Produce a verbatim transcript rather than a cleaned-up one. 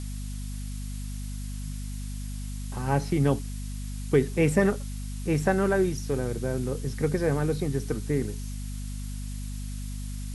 Ah, sí, no. Pues esa no, esa no la he visto, la verdad. lo- es, creo que se llama Los Indestructibles.